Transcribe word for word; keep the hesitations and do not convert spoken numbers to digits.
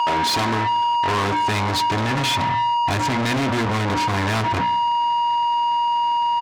and summer, or are things diminishing? I think many of you are going to find out that